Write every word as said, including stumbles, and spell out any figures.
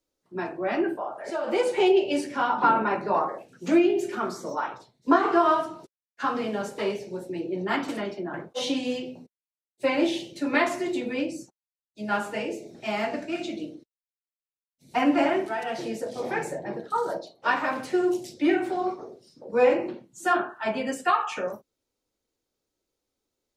my grandfather. So this painting is called by my daughter. Dreams comes to light. My daughter comes in the States with me in nineteen ninety-nine. She finished two master's degrees in the States and a PhD. And then, right now, she's a professor at the college. I have two beautiful grandsons. I did a sculpture